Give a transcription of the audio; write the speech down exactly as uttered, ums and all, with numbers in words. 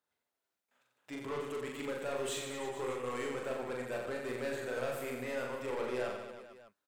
Την πρώτη τοπική μετάδοση νέου κορονοϊού μετά από πενήντα πέντε ημέρες καταγράφει η Νέα Νότια Ουαλία.